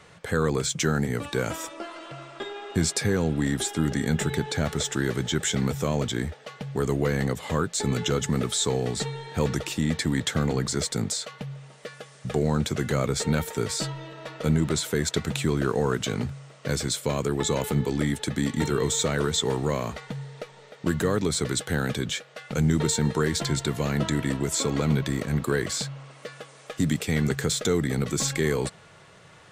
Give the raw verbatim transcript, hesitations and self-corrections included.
perilous journey of death. His tale weaves through the intricate tapestry of Egyptian mythology, where the weighing of hearts and the judgment of souls held the key to eternal existence. Born to the goddess Nephthys, Anubis faced a peculiar origin, as his father was often believed to be either Osiris or Ra. Regardless of his parentage, Anubis embraced his divine duty with solemnity and grace. He became the custodian of the scales,